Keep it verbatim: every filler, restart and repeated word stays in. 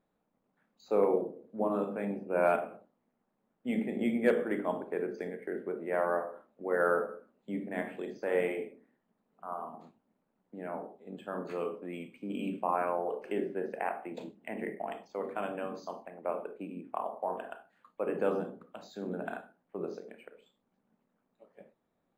So one of the things that you can, you can get pretty complicated signatures with Yara, where you can actually say, um, you know, in terms of the P E file, is this at the entry point? So it kind of knows something about the P E file format, but it doesn't assume that for the signatures. Okay.